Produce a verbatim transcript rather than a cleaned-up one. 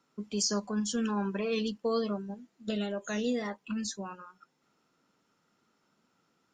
Bautizó con su nombre el hipódromo de la localidad en su honor.